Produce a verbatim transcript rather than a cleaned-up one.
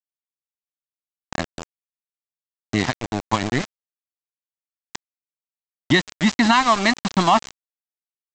Det er pointe. Yes, vi skal snakke om mennesker som os.